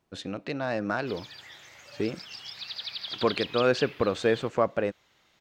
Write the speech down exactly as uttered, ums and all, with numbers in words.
Si no tiene nada de malo, ¿sí? Porque todo ese proceso fue aprendido